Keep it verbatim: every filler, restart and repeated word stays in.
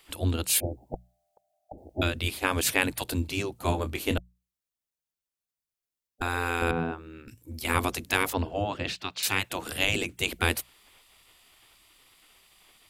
onder het zwem. Uh, die gaan waarschijnlijk tot een deal komen beginnen. Uh, ja, wat ik daarvan hoor is dat zij toch redelijk dicht bij het